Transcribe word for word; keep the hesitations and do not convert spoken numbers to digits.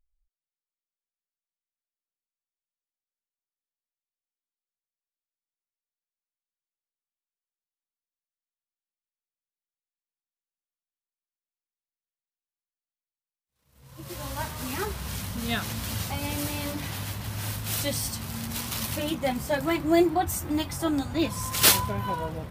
Yeah. And then just feed them. So when, when what's next on the list? I'll go have a look.